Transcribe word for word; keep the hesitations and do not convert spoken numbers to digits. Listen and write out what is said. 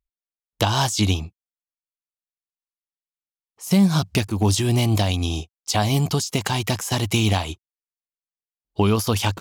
ダージリン。せんはっぴゃくごじゅうねんだいに茶園として開拓されて以来、およそひゃく